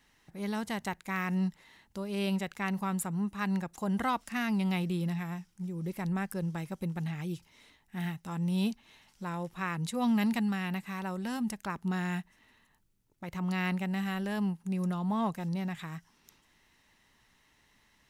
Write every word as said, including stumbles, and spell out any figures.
แล้วจะจัดการตัวเองจัดการความสัมพันธ์กับคนรอบข้างยังไงดีนะคะอยู่ด้วยกันมากเกินไปก็เป็นปัญหาอีกอ่าตอนนี้เราผ่านช่วงนั้นกันมานะคะเราเริ่มจะกลับมาไปทำงานกันนะคะเริ่ม new normal กันเนี่ยนะคะ